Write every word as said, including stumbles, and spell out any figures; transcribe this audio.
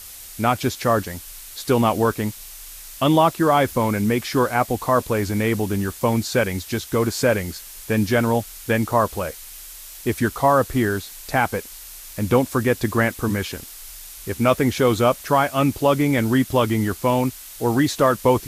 Not just charging. Still not working? Unlock your iPhone and make sure Apple CarPlay is enabled in your phone's settings. Just go to Settings, then General, then CarPlay. If your car appears, tap it, and don't forget to grant permission. If nothing shows up, try unplugging and replugging your phone, or restart both